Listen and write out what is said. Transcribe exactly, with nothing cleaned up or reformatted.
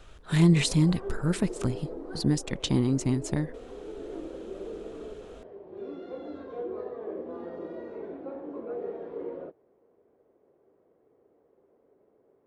I understand it perfectly, was Mister Channing's answer.